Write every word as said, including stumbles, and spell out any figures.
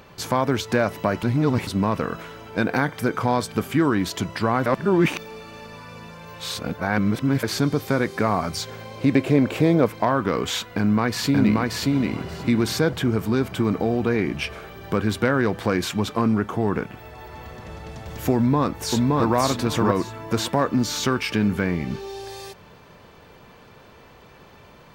his father's death by killing his mother, an act that caused the Furies to drive out the sympathetic gods. He became king of Argos and Mycenae. Mycenae. He was said to have lived to an old age, but his burial place was unrecorded. For months, For months Herodotus wrote, the Spartans searched in vain.